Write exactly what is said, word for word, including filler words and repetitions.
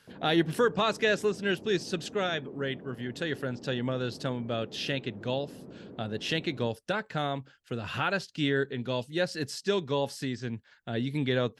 Uh, your preferred podcast listeners, please subscribe, rate, review. Tell your friends, tell your mothers, tell them about Shankit Golf. Uh, that's shankit golf dot com for the hottest gear in golf. Yes, it's still golf season. Uh, you can get out